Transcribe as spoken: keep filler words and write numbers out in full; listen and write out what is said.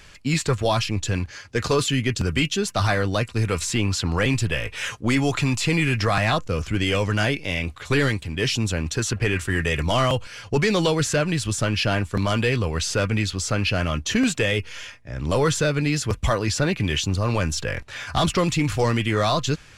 east of Washington. The closer you get to the beaches, the higher likelihood of seeing some rain today. We will continue to dry out, though, through the overnight, and clearing conditions are anticipated for your day tomorrow. We'll be in the lower seventies with sunshine for Monday, lower seventies with sunshine on Tuesday, and lower seventies with partly sunny conditions on Wednesday. I'm Storm Team four meteorologist